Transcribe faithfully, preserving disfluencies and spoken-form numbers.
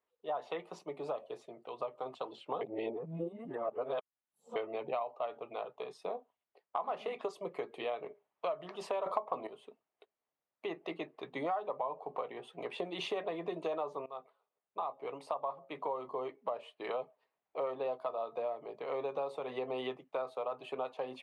Ya şey kısmı güzel kesinlikle uzaktan çalışma. Yeni yarın yapıyorum ya bir altı aydır neredeyse. Ama şey kısmı kötü yani. Ya bilgisayara kapanıyorsun. Bitti gitti. Dünyayla bağ koparıyorsun. Şimdi iş yerine gidince en azından ne yapıyorum? Sabah bir goy goy başlıyor. Öğleye kadar devam ediyor. Öğleden sonra yemeği yedikten sonra hadi şuna çay iç